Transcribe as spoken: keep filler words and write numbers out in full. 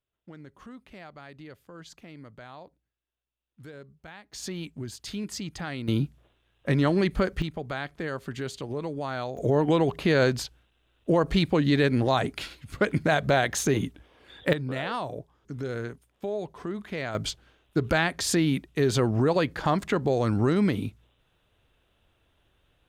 when the crew cab idea first came about, the back seat was teensy tiny, and you only put people back there for just a little while, or little kids, or people you didn't like, put in that back seat. And right. now the full crew cabs, the back seat is a really comfortable and roomy